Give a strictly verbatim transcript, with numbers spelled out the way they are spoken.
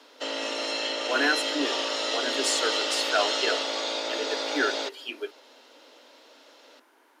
One afternoon, one of his servants fell ill, and it appeared that he would